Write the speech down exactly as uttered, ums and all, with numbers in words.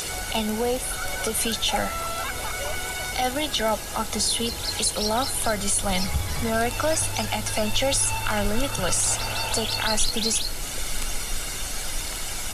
and waste the future. Every drop of the sweat is a love for this land. Miracles and adventures are limitless. Take us to this